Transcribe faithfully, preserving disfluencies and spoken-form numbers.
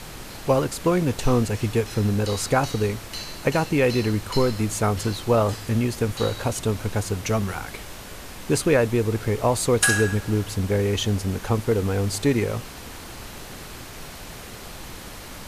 While exploring the tones I could get from the metal scaffolding, I got the idea to record these sounds as well and use them for a custom percussive drum rack. This way I'd be able to create all sorts of rhythmic loops and variations in the comfort of my own studio.